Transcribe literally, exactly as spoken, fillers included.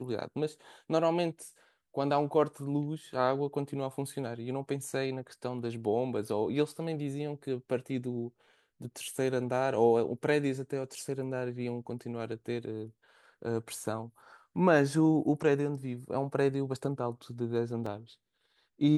possibilidade. Mas, normalmente, quando há um corte de luz, a água continua a funcionar. E eu não pensei na questão das bombas. Ou... E eles também diziam que a partir do, do terceiro andar, ou o prédios até ao terceiro andar, iriam continuar a ter uh, uh, pressão. Mas o, o prédio onde vivo é um prédio bastante alto, de dez andares.